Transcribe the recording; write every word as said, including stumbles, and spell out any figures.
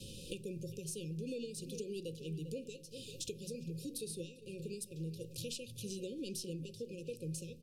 Et comme pour passer un bon moment, c'est toujours mieux d'être avec des bons potes, je te présente le crew de ce soir et on commence par notre très cher président, même s'il aime pas trop qu'on l'appelle comme ça.